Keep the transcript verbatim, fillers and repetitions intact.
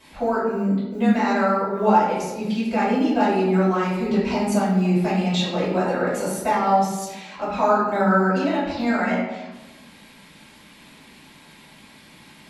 Important no matter what. If if you've got anybody in your life who depends on you financially, whether it's a spouse, a partner, even a parent,